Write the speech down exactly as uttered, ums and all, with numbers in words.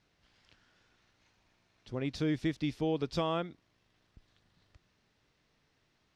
twenty-two fifty-four the time.